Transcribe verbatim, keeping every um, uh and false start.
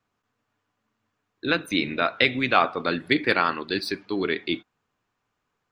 L'azienda è guidata dal veterano del settore e